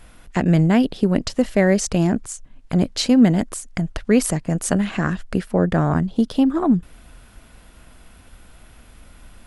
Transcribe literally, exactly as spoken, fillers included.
At midnight, he went to the Ferris dance, and at two minutes and three seconds and a half before dawn, he came home.